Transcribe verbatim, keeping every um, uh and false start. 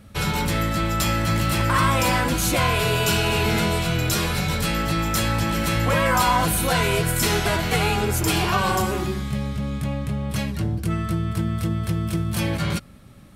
I am chained. We're all slaves to the things we own.